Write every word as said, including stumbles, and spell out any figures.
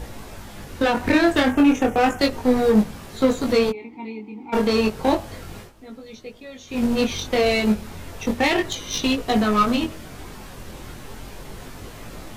La prânz am pus niște paste cu sosul de ieri, care e din ardei copt. Mi-am pus niște kiwi și niște ciuperci și edamame.